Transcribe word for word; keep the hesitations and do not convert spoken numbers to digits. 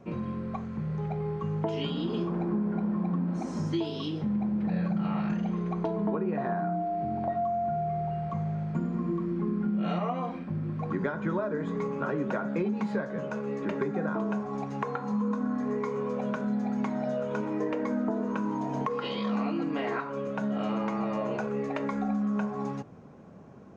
G, C, and I. What do you have? Well, you've got your letters. Now you've got eighty seconds to think it out. Okay, on the map. Uh,